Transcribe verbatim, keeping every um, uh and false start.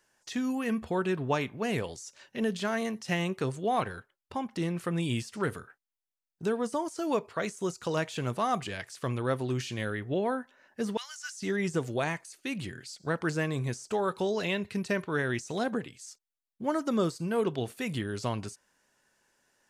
two imported white whales in a giant tank of water pumped in from the East River. There was also a priceless collection of objects from the Revolutionary War, as well as a series of wax figures representing historical and contemporary celebrities. One of the most notable figures on display